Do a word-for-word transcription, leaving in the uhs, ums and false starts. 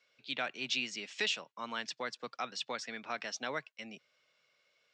Bookie dot A G is the official online sportsbook of the Sports Gaming Podcast Network and the